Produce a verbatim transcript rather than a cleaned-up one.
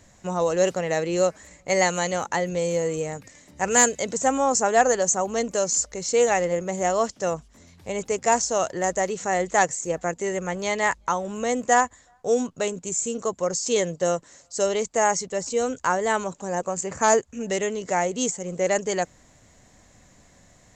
Vamos a volver con el abrigo en la mano al mediodía. Hernán, empezamos a hablar de los aumentos que llegan en el mes de agosto. En este caso, la tarifa del taxi a partir de mañana aumenta un veinticinco por ciento. Sobre esta situación hablamos con la concejal Verónica Irizar, integrante de la